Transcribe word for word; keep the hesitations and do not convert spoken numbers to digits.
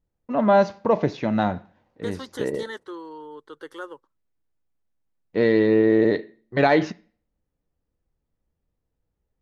uno más profesional. ¿Qué switches Este, tiene tu, tu teclado? eh, mira, ahí sí